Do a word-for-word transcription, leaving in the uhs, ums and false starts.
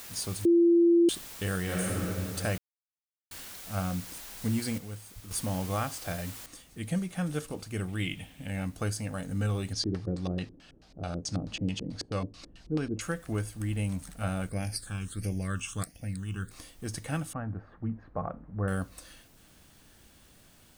so it's a area for tag. Um, when using it with the small glass tag, it can be kind of difficult to get a read. And I'm placing it right in the middle. You can see the red light. Uh, it's not changing. So really the trick with reading uh, glass tags with a large flat plane reader is to kind of find the sweet spot where